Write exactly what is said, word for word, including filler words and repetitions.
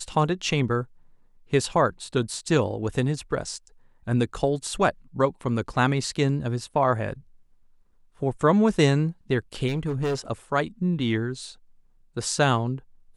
haunted chamber, his heart stood still within his breast, and the cold sweat broke from the clammy skin of his forehead. For from within there came to his affrighted ears the sound